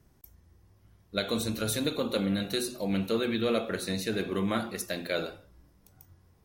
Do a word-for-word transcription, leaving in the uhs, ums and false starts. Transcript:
La concentración de contaminantes aumentó debido a la presencia de bruma estancada.